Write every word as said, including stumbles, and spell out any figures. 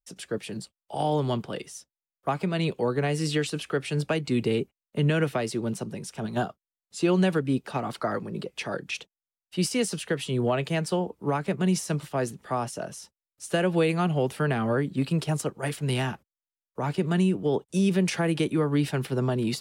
subscriptions all in one place. Rocket Money organizes your subscriptions by due date and notifies you when something's coming up, so you'll never be caught off guard when you get charged. If you see a subscription you want to cancel, Rocket Money simplifies the process. Instead of waiting on hold for an hour, you can cancel it right from the app. Rocket Money will even try to get you a refund for the money you spent.